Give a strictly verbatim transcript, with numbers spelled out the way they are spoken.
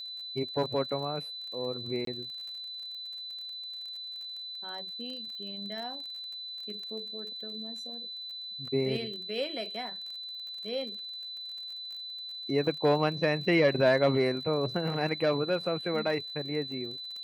Hippopotamus और whale. हाथी, गेंडा, हिप्पोपोटामस और व्हेल। व्हेल है क्या? व्हेल। ये तो कॉमन सेंस से ही हट जाएगा व्हेल तो। मैंने क्या बोला, सबसे बड़ा स्थलीय जीव।